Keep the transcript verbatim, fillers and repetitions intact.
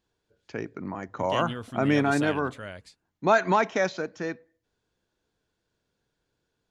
tape in my car. Yeah, I mean, I never tracks. My my cassette tape